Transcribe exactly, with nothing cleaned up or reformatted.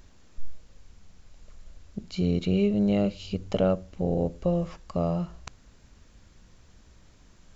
деревня хитропоповка